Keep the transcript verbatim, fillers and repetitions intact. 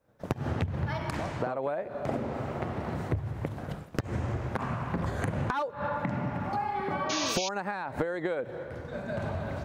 That away. Out. Four and a half. Very good.